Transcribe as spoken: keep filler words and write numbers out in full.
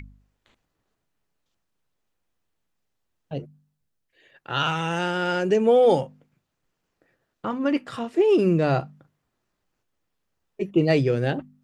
はい。あー、でも、あんまりカフェインが入ってないような